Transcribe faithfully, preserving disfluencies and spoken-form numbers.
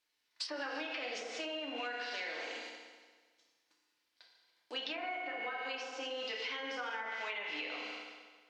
so that we can see more clearly. We get it that what we see depends on our point of view.